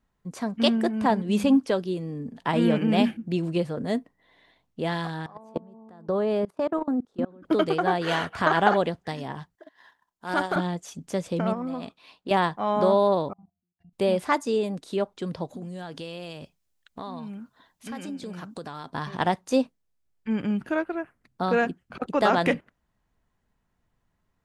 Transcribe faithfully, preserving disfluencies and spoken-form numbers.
참 깨끗한 음, 위생적인 음, 아이였네, 음. 미국에서는. 야, 재밌다. 어, 너의 새로운 기억을 또 내가, 야, 다 알아버렸다, 야. 아, 진짜 어, 재밌네. 야, 어, 너 그때 음, 사진 기억 좀 더 공유하게, 어, 음, 음, 사진 좀 음, 갖고 나와봐. 음, 알았지? 음, 음, 그래, 그래. 어, 그래, 이, 갖고 이따 만, 나올게.